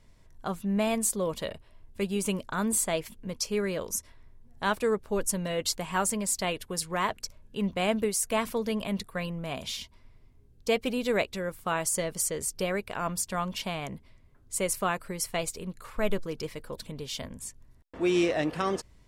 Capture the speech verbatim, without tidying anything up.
of manslaughter for using unsafe materials, after reports emerged the housing estate was wrapped in bamboo scaffolding and green mesh. Deputy Director of Fire Services Derek Armstrong Chan says fire crews faced incredibly difficult conditions. We encountered